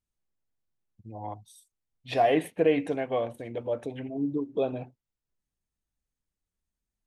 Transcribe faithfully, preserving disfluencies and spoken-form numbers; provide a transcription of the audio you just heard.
Nossa. Já é estreito o negócio, ainda bota de mão dupla, né?